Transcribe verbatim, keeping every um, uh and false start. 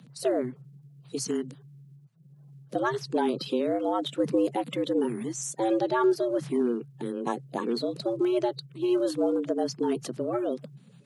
"Sir," he said, "the last knight here lodged with me Ector de Maris, and a damsel with him, and that damsel told me that he was one of the best knights of the world.